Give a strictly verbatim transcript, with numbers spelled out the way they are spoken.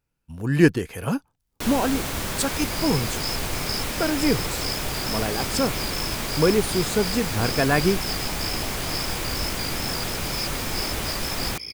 मूल्य देखेर म अलि चकित पो हुन्छु, तर जे होस्, मलाई लाग्छ मैले सुसज्जित घरका लागि